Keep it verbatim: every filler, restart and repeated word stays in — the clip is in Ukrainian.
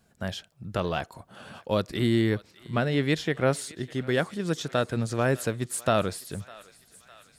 знаєш, далеко. От, і в мене є вірш якраз, який би я хотів зачитати, називається «Від старості».